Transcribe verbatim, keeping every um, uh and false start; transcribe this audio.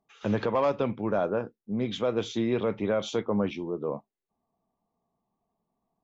En acabar la temporada, Meeks va decidir retirar-se com a jugador.